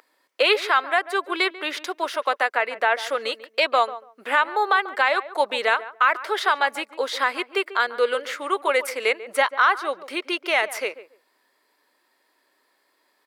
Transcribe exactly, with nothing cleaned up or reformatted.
এই সাম্রাজ্যগুলির পৃষ্ঠপোষকতাকারী দার্শনিক এবং ভ্রাম্যমাণ গায়ক কবিরা আর্থসামাজিক ও সাহিত্যিক আন্দোলন শুরু করেছিলেন যা আজ অবধি টিকে আছে।